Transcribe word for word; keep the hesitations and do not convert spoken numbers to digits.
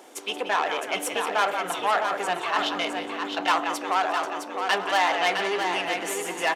Speak about it, and speak about it from the heart, because I'm passionate about this product. I'm glad, and I really believe that this is exactly